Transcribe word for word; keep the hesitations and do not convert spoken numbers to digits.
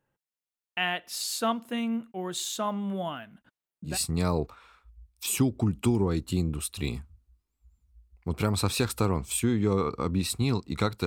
at something or someone. И снял всю культуру ай ти-индустрии. Вот прямо со всех сторон. Всю ее объяснил и как-то